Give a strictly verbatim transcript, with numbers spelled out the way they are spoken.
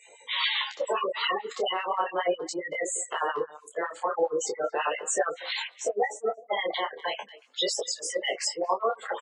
have to have a lot of money to do this. Um, there are four ways to go about it. So, so let's look then at like, like just the specifics. Walmart